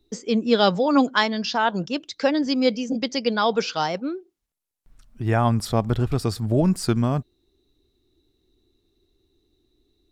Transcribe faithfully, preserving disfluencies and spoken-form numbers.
es in Ihrer Wohnung einen Schaden gibt. Können Sie mir diesen bitte genau beschreiben? Ja, und zwar betrifft das das Wohnzimmer.